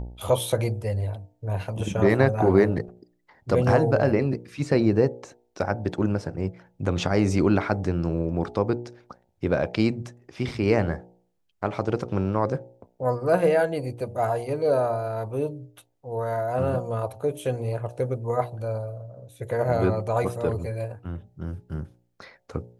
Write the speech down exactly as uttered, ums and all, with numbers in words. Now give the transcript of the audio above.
خاصة جدا يعني ما حدش يعرف بينك عنها. وبين. طب بيني هل بقى، و لان في سيدات ساعات بتقول مثلا ايه، ده مش عايز يقول لحد انه مرتبط، يبقى اكيد في خيانة. هل حضرتك من النوع ده؟ والله يعني دي تبقى عيلة بيض، وأنا مم. ما أعتقدش إني هرتبط بواحدة فكرها بيض ضعيف أوي اكتر. كده. مم. مم. مم. طب